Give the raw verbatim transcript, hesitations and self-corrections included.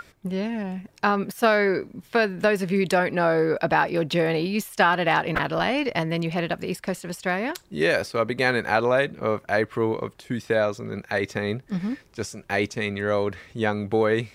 Yeah. Um, so for those of you who don't know about your journey, you started out in Adelaide and then you headed up the east coast of Australia? Yeah. So I began in Adelaide of April of two thousand eighteen, mm-hmm. just an eighteen-year-old young boy